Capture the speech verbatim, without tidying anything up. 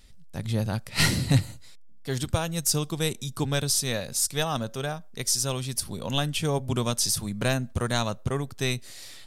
Takže tak. Každopádně celkově e-commerce je skvělá metoda, jak si založit svůj online shop, budovat si svůj brand, prodávat produkty